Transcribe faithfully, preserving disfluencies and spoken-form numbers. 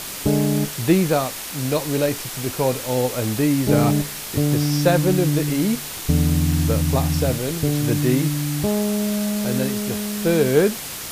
These are not related to the chord at all, and these are it's the seven of the E, the flat seven, which is the D, and then it's the third